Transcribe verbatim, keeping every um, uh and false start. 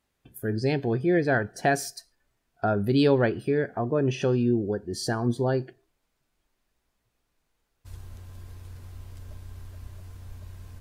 For example, here's our test uh, video right here. I'll go ahead and show you what this sounds like.